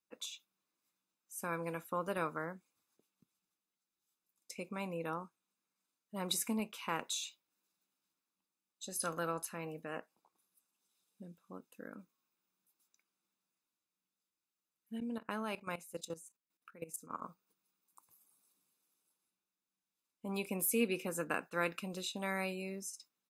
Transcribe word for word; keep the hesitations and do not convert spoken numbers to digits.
stitch. So I'm going to fold it over, take my needle, and I'm just going to catch just a little tiny bit and pull it through. And I'm gonna, I like my stitches pretty small. And you can see because of that thread conditioner I used,